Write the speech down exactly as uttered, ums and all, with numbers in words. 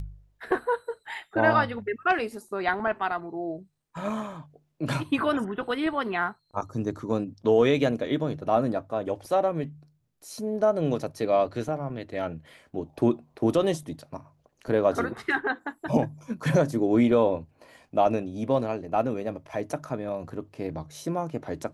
와. 그래가지고 맨발로 있었어. 양말 바람으로. 이거는 무조건 일 번이야. 아, 근데 그건 너 얘기하니까 일 번이다. 나는 약간 옆 사람을 친다는 것 자체가 그 사람에 대한 뭐 도, 도전일 수도 있잖아. 그래가지고, 그렇지. 어, 그래가지고 오히려 나는 이 번을 할래. 나는 왜냐면 발작하면 그렇게 막 심하게 발작